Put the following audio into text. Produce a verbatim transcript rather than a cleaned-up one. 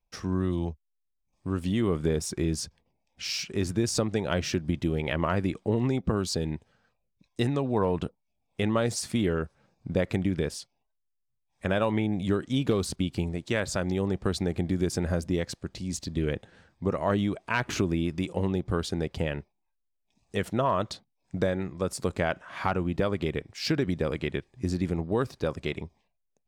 true review of this is, sh- is this something I should be doing? Am I the only person in the world, in my sphere, that can do this? And I don't mean your ego speaking that, yes, I'm the only person that can do this and has the expertise to do it. But are you actually the only person that can? If not, then let's look at, how do we delegate it? Should it be delegated? Is it even worth delegating?